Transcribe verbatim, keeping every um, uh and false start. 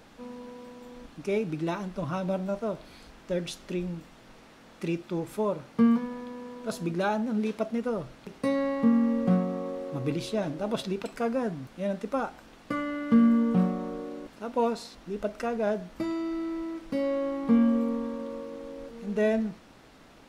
Okay, biglaan tong hammer na to. Third string, three, two, four. Tapos biglaan ang lipat nito. Mabilis yan. Tapos lipat kagad. Yan ang tipa. Tapos lipat kagad. And then